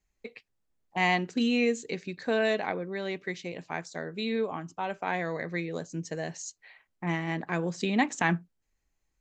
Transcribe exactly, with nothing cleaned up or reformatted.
And please, if you could, I would really appreciate a five-star review on Spotify or wherever you listen to this. And I will see you next time.